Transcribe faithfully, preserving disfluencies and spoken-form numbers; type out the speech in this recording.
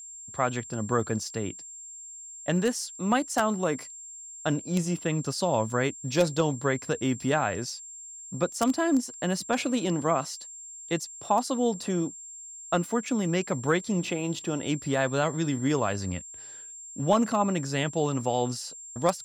a project in a broken state. And this might sound like an easy thing to solve, right? Just don't break the A P Is. But sometimes, and especially in Rust, it's possible to unfortunately make a breaking change to an A P I without really realizing it. One common example involves Rust